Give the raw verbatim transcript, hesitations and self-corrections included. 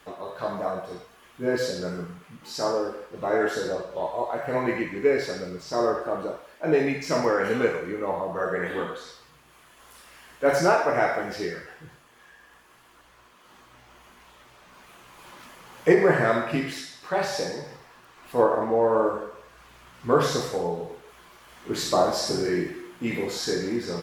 I'll come down to this, and then the seller, the buyer says, well, I can only give you this, and then the seller comes up, and they meet somewhere in the middle. You know how bargaining works. That's not what happens here. Abraham keeps pressing for a more merciful response to the evil cities of